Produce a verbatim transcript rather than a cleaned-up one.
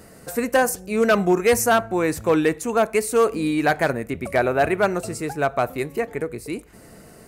fritas y una hamburguesa pues con lechuga, queso y la carne típica. Lo de arriba no sé si es la paciencia, creo que sí.